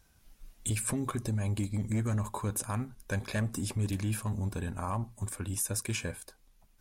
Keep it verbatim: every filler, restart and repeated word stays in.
Ich funkelte mein Gegenüber noch kurz an, dann klemmte ich mir die Lieferung unter den Arm und verließ das Geschäft.